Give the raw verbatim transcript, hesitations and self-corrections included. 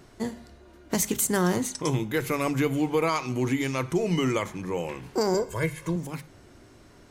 Was gibt's Neues? Oh, gestern haben sie ja wohl beraten, wo sie ihren Atommüll lassen sollen. Oh. Weißt du, was